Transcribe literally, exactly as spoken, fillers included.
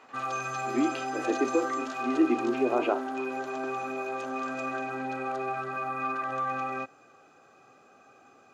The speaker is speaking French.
Buick, à cette époque, utilisait des bougies Raja.